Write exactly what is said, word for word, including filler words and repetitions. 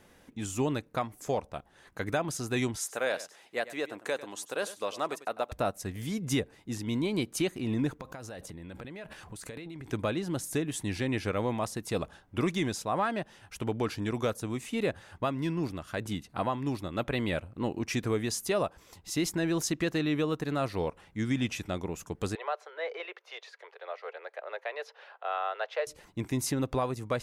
из зоны комфорта. Когда мы создаем стресс, и ответом к этому стрессу должна быть адаптация в виде изменения тех или иных показателей. Например, ускорение метаболизма с целью снижения жировой массы тела. Другими словами, чтобы больше не ругаться в эфире, вам не нужно ходить, а вам нужно, например, ну, учитывая вес тела, сесть на велосипед или велотренажер и увеличить нагрузку, позаниматься на эллиптическом тренажере, наконец, начать интенсивно плавать в бассейне,